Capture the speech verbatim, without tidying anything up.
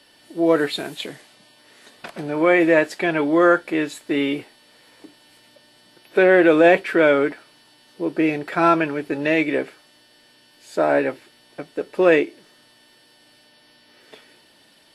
water sensor. And the way that's going to work is the third electrode will be in common with the negative side of, of the plate.